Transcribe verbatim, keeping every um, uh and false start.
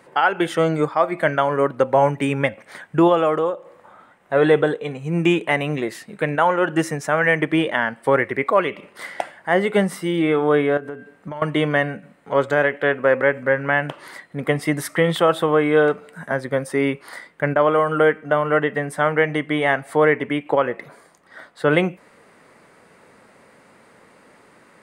I'll be showing you how we can download the Bounty Min Duolodo, available in Hindi and English. You can download this in seven twenty p and four eighty p quality. As you can see over here, the Bounty Min was directed by Brett Bredman. And you can see the screenshots over here. As you can see, you can download it, download it in seven twenty p and four eighty p quality. So link